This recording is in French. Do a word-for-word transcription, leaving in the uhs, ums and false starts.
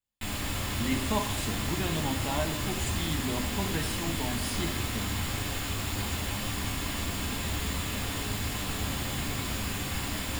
Les forces gouvernementales poursuivent leur progression dans Sirte.